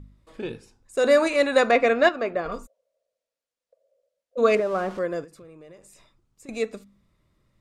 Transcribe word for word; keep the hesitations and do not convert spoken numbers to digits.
Pissed. So then we ended up back at another McDonald's. Wait in line for another twenty minutes to get the